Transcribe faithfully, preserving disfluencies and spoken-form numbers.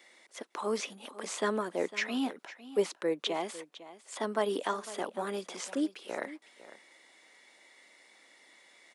Supposing it was some other tramp, whispered Jess. Somebody else that wanted to sleep here.